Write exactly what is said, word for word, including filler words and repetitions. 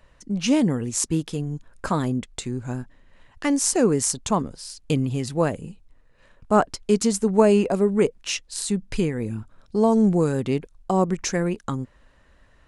generally speaking, kind to her, and so is Sir Thomas, in his way. But it is the way of a rich, superior, long-worded, arbitrary uncle.